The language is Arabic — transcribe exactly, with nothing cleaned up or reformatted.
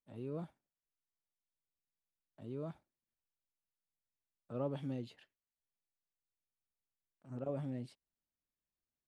ايوه. ايوه. رابح ماجر. رابح ماجر.